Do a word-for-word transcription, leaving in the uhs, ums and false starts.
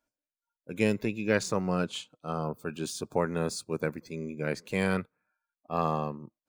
again, thank you guys so much uh, for just supporting us with everything you guys can. Um,